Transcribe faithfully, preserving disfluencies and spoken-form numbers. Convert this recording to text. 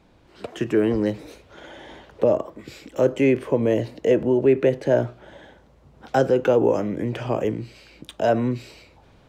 to doing this, but I do promise it will be better as I go on in time. Um,